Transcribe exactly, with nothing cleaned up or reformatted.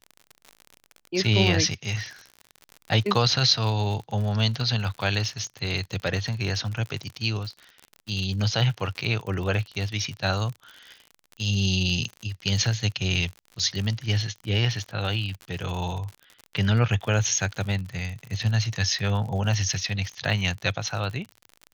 Y es Sí, como de, así es. Hay es, cosas o, o momentos en los cuales este, te parecen que ya son repetitivos y no sabes por qué, o lugares que ya has visitado y, y piensas de que posiblemente ya, has- ya hayas estado ahí, pero que no lo recuerdas exactamente. Es una situación o una sensación extraña. ¿Te ha pasado a ti?